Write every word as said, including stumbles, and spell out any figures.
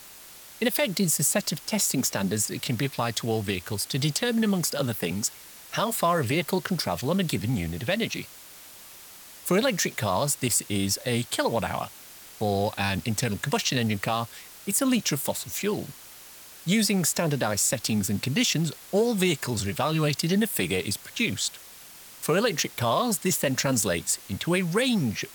In effect, it's a set of testing standards that can be applied to all vehicles to determine, amongst other things, how far a vehicle can travel on a given unit of energy. For electric cars, this is a kilowatt hour. For an internal combustion engine car, it's a litre of fossil fuel. Using standardised settings and conditions, all vehicles are evaluated and a figure is produced. For electric cars, this then translates into a range